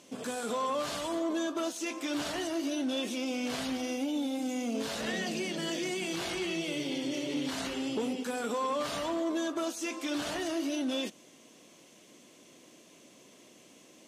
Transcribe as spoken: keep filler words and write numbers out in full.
करोड़ों में बस एक मैं ही नहीं, मैं ही नहीं, उन करोड़ों में बस एक मैं ही नहीं।